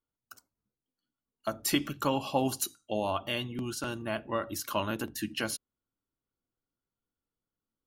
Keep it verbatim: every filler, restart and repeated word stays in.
A typical host or end-user network is connected to just